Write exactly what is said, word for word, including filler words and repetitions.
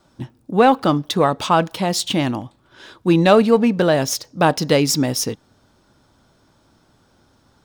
Welcome to our podcast channel. We know you'll be blessed by today's message.